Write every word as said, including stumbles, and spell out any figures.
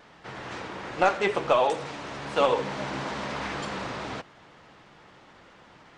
not difficult. So